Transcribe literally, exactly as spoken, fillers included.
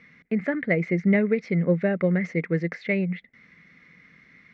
In some places, no written or verbal message was exchanged.